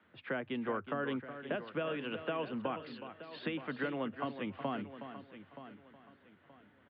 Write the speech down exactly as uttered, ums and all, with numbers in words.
This track indoor karting, that's valued at a thousand bucks. Safe, adrenaline pumping fun.